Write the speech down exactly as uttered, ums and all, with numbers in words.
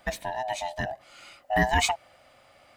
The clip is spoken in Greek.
Αυτό δεν το συζητάμε. Να δώσω